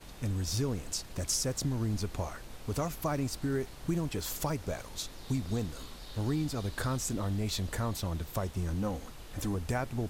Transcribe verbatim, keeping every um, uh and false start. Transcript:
and resilience that sets Marines apart. With our fighting spirit, we don't just fight battles, we win them. Marines are the constant our nation counts on to fight the unknown. And through adaptable